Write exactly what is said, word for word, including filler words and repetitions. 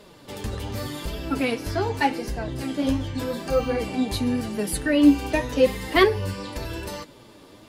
Okay, so I just got everything moved over into the screen, duct tape, pen.